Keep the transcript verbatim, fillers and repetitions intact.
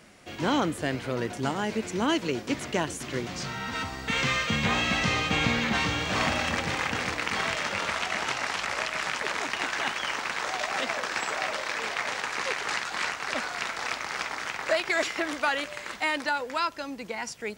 Now on Central, it's live, it's lively, it's Gas Street. Thank you, everybody, and uh, welcome to Gas Street.